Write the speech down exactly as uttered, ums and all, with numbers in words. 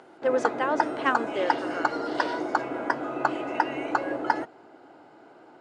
There was a thousand pounds there for her.